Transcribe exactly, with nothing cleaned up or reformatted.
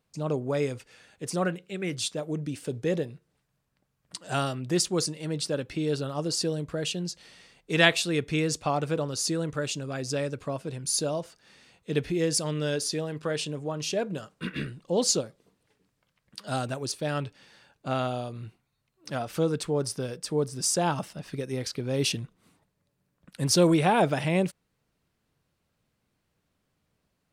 It's not a way of, it's not an image that would be forbidden. Um, this was an image that appears on other seal impressions. It actually appears, part of it, on the seal impression of Isaiah the prophet himself. It appears on the seal impression of one Shebna also. Uh, that was found um, uh, further towards the towards the south. I forget the excavation. And so we have a handful